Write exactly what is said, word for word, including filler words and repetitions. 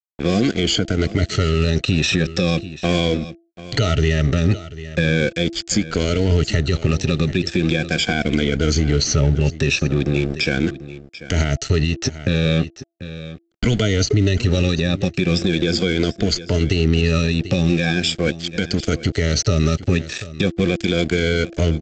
van, és hát ennek megfelelően ki is jött a, a Guardianben egy cikk arról, hogy hát gyakorlatilag a brit filmgyártás háromnegyede az így összeomlott, és hogy úgy nincsen. Tehát, hogy itt e, próbálja ezt mindenki valahogy elpapírozni, hogy ez vajon a posztpandémiai pangás, vagy betudhatjuk ezt annak, hogy gyakorlatilag a